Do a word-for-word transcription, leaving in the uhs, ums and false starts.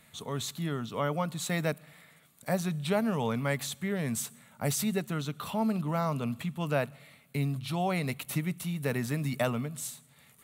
or skiers. Or I want to say that as a general, in my experience, I see that there's a common ground on people that enjoy an activity that is in the elements,